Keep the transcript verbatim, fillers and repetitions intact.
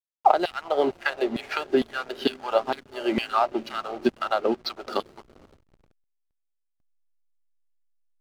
Alle anderen Fälle wie vierteljährliche oder halbjährige Ratenzahlungen sind analog zu betrachten.